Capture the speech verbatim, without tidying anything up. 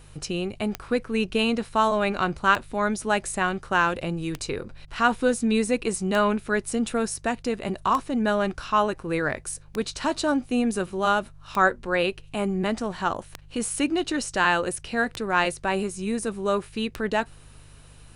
and quickly gained a following on platforms like SoundCloud and YouTube. Powfoo's music is known for its introspective and often melancholic lyrics, which touch on themes of love, heartbreak, and mental health. His signature style is characterized by his use of lo-fi production